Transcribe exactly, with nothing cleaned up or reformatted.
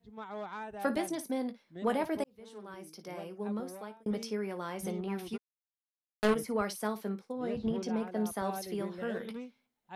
For businessmen, whatever they visualize today will most likely materialize in near future. Those who are self-employed need to make themselves feel heard.